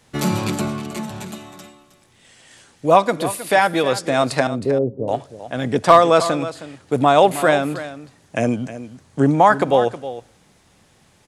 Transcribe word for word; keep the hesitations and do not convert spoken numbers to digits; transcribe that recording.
Welcome to Welcome fabulous, to fabulous downtown Dillsville and a guitar, guitar lesson with my old friend, friend and, and remarkable, remarkable